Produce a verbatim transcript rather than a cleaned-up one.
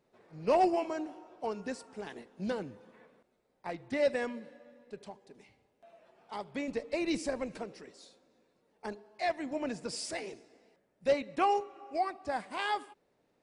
No woman on this planet, none, I dare them to talk to me. I've been to eighty-seven countries, and every woman is the same. They don't want to have